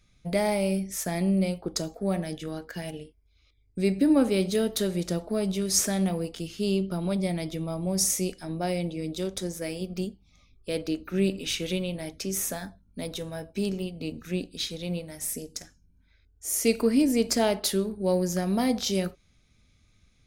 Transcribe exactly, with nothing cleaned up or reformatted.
Baadaye saa nne kutakuwa na jua kali. Vipimo vya joto vitakuwa juu sana wiki hii pamoja na Jumamosi ambayo ndiyo joto zaidi ya degree ishirini na tisa na Jumapili degree ishirini na sita. Siku hizi tatu wauza maji ya